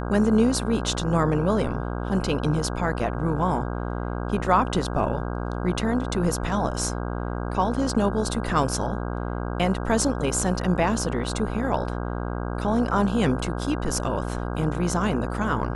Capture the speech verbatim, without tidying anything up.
When the news reached Norman William, hunting in his park at Rouen, he dropped his bow, returned to his palace, called his nobles to council, and presently sent ambassadors to Harold, calling on him to keep his oath and resign the crown.